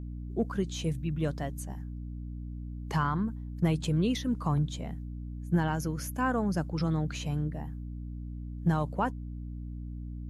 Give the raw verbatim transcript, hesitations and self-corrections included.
ukryć się w bibliotece. Tam, w najciemniejszym kącie, znalazł starą, zakurzoną księgę. Na okładce